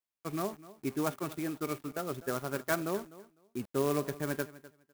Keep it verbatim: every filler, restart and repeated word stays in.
¿no? Y tú vas consiguiendo tus resultados y te vas acercando y todo lo que se mete